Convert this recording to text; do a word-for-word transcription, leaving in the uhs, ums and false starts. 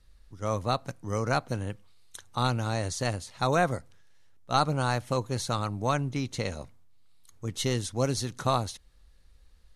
drove up, rode up in it on I S S. However, Bob and I focus on one detail, which is what does it cost?